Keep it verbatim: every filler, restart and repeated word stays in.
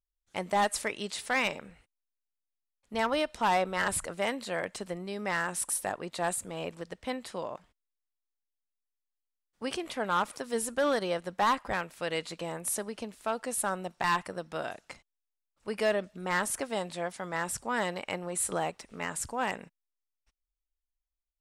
And that's for each frame. Now we apply Mask Avenger to the new masks that we just made with the Pin tool. We can turn off the visibility of the background footage again so we can focus on the back of the book. We go to Mask Avenger for Mask one and we select Mask one.